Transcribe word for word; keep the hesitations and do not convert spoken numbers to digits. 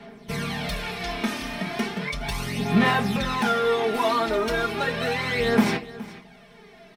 Never wanna live like this.